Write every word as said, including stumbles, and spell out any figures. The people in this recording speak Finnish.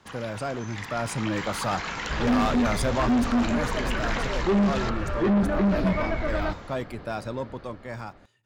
säilymisestä S M-liigassa ja, ja se vahvistaa mestistä, se tekee ajunnosta, uudestaan relevantteja, kaikki tää, se loputon kehä.